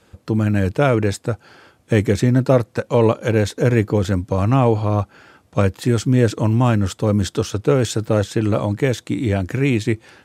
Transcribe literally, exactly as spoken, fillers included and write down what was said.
menee täydestä, eikä siinä tarvitse olla edes erikoisempaa nauhaa, paitsi jos mies on mainostoimistossa töissä tai sillä on keski-iän kriisi,